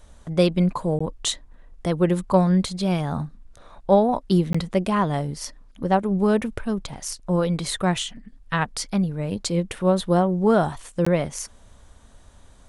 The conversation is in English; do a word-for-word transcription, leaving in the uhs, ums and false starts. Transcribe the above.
Had they been caught, they would have gone to jail, or even to the gallows, without a word of protest or indiscretion. At any rate, it was well worth the risk.